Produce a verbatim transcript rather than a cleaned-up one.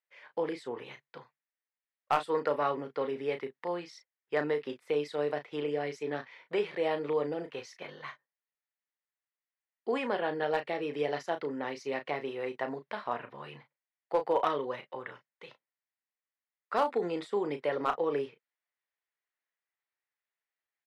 oli suljettu. Asuntovaunut oli viety pois ja mökit seisoivat hiljaisina vehreän luonnon keskellä. Uimarannalla kävi vielä satunnaisia kävijöitä, mutta harvoin. Koko alue odotti. Kaupungin suunnitelma oli